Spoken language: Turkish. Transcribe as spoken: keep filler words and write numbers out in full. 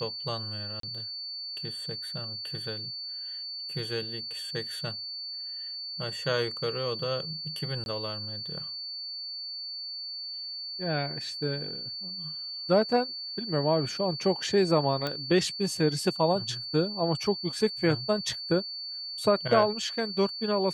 Toplanmıyor herhalde. iki yüz seksen mi? iki yüz elli. iki yüz elli, iki yüz seksen. Aşağı yukarı o da iki bin dolar mı ediyor? Ya işte zaten bilmiyorum abi, şu an çok şey zamanı, beş bin serisi Hı falan hı. çıktı ama çok yüksek Hı. fiyattan çıktı. Bu saatte Evet. almışken dört bin